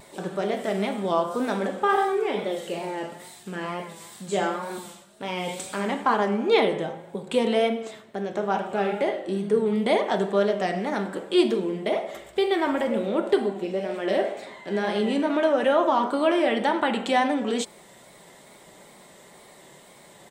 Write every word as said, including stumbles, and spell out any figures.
അതുപോലെ തന്നെ വാക്കും നമ്മൾ പറഞ്ഞെഴുതുക. ക്യാബ്, മാറ്റ്, ജാം, മാറ്റ്, അങ്ങനെ പറഞ്ഞെഴുതുക. ഓക്കെ അല്ലേ? അപ്പം ഇന്നത്തെ വർക്കായിട്ട് ഇതും ഉണ്ട്, അതുപോലെ തന്നെ നമുക്ക് ഇതും ഉണ്ട്. പിന്നെ നമ്മുടെ നോട്ട് ബുക്കിൽ നമ്മൾ ഇനി നമ്മൾ ഓരോ വാക്കുകൾ എഴുതാൻ പഠിക്കുകയെന്ന് ഇംഗ്ലീഷ്